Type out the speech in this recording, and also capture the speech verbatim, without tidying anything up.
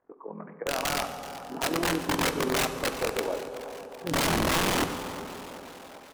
இருக்கும்னு நினைக்கிறேன். ஆனால்